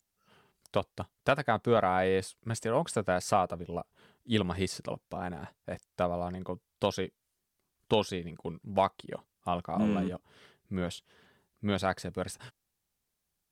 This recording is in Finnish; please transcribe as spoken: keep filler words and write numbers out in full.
Totta. Tätäkään pyörää ei edes, mä en tiedä, onko tätä edes saatavilla ilman hissitolppaa enää, että tavallaan niin kuin tosi, tosi niin kuin vakio alkaa mm. olla jo myös, myös X C-pyörissä.